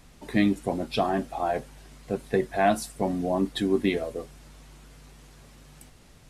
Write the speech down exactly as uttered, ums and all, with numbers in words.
smoking from a giant pipe that they pass from one to the other.